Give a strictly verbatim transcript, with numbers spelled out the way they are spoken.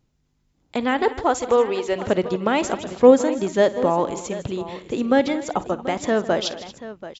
Another possible reason for the demise of the frozen dessert ball is simply the emergence of a better version.